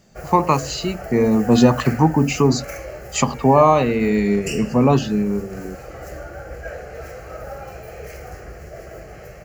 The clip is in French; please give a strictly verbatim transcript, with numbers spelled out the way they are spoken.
Fantastique. Euh, bah, j'ai appris beaucoup de choses sur toi et, et voilà, je,